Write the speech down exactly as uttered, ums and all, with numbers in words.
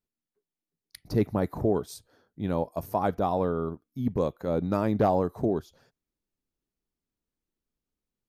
take my course, you know, a five dollar ebook, a nine dollar course.